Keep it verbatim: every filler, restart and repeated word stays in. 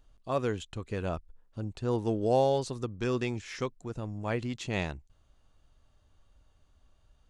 Others took it up, until the walls of the building shook with a mighty chant.